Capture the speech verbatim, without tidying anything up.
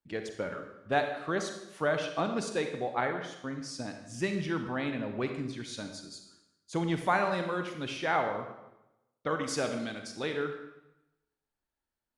gets better. That crisp, fresh, unmistakable Irish Spring scent zings your brain and awakens your senses. So when you finally emerge from the shower, thirty-seven minutes later,